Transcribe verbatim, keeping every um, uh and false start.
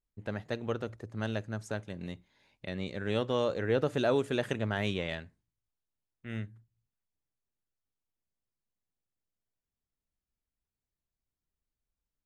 انت محتاج برضك تتملك نفسك، لان يعني الرياضة الرياضة في الاول في الاخر جماعية يعني. امم.